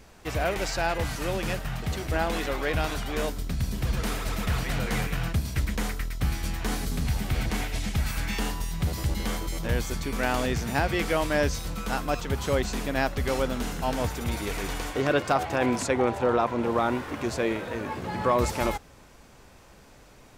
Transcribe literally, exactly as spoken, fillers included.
He's out of the saddle, drilling it. The two Brownlees are right on his wheel. There's the two Brownlees, and Javier Gomez, not much of a choice. He's going to have to go with him almost immediately. He had a tough time in the second and third lap on the run because I, I, the Brownlees kind of